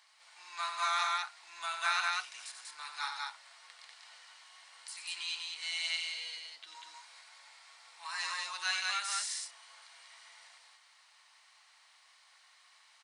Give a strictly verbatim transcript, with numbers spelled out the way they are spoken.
馬が馬がって言います。馬が次にえー、っとおはようございます。